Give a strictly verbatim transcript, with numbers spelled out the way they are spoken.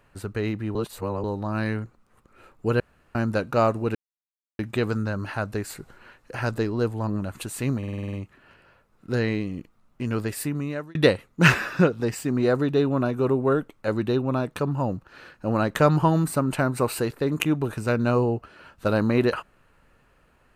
as a baby was while alive, whatever time that God would have given them had they had they lived long enough to see me. They, you know, they see me every day. They see me every day when I go to work, every day when I come home. And when I come home, sometimes I'll say thank you because I know that I made it